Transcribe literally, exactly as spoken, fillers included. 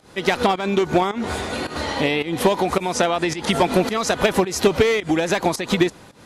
Les cartons à vingt-deux points. Et une fois qu'on commence à avoir des équipes en confiance, après il faut les stopper. Et Boulazac, on sait qu'il